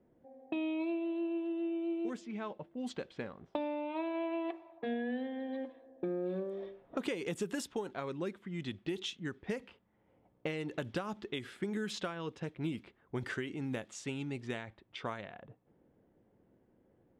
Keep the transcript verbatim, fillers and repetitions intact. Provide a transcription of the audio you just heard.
Or see how a full step sounds. Okay, it's at this point I would like for you to ditch your pick and adopt a finger-style technique when creating that same exact triad.